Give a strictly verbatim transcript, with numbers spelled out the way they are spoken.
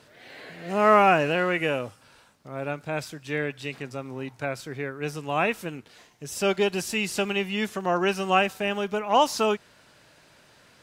All right, there we go. All right, I'm Pastor Jared Jenkins. I'm the lead pastor here at Risen Life, and it's so good to see so many of you from our Risen Life family, but also